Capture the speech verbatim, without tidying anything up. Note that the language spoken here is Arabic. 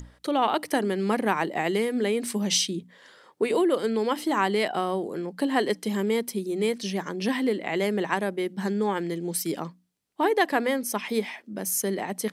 طلعوا أكتر من مرة على الإعلام لينفوا هالشي ويقولوا إنه ما في علاقة وإنه كل هالاتهامات هي ناتجة عن جهل الإعلام العربي بهالنوع من الموسيقى. وهيدا كمان صحيح، بس الاعتقاد